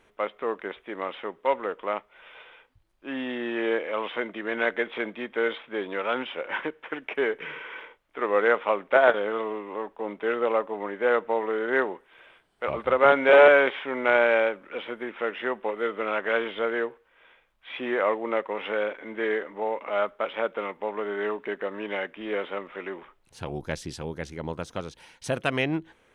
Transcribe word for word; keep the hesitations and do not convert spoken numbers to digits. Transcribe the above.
pastor que estima el seu poble, clar. I el sentiment en aquest sentit és d'enyorança, perquè trobaré a faltar el, el context de la comunitat del poble de Déu. Per altra banda, és una satisfacció poder donar gràcies a Déu si alguna cosa de bo ha passat en el poble de Déu que camina aquí a Sant Feliu. Segur que sí, segur que sí, que moltes coses. Certament,